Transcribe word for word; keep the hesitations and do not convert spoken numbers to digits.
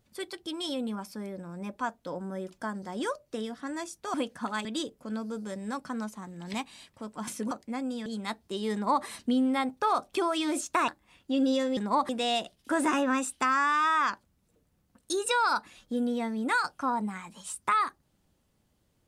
そういう時にユニはそういうのをねパッと思い浮かんだよっていう話と、及川よりこの部分のかのさんのねここはすごい何をいいなっていうのをみんなと共有したいユニ読みのでございました。以上ユニ読みのコーナーでした。